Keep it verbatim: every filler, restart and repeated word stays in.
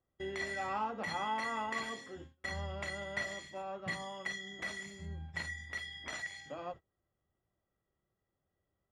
राधा कृष्ण पदं